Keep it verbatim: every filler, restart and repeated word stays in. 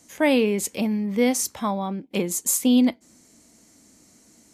phrase in this poem is seen